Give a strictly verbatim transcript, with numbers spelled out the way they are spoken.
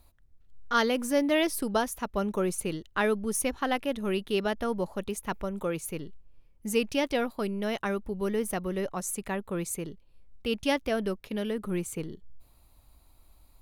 আলেকজেণ্ডাৰে চুবা স্থাপন কৰিছিল আৰু বুচেফালাকে ধৰি কেইবাটাও বসতি স্থাপন কৰিছিল; যেতিয়া তেওঁৰ সৈন্যই আৰু পূবলৈ যাবলৈ অস্বীকাৰ কৰিছিল, তেতিয়া তেওঁ দক্ষিণলৈ ঘূৰিছিল।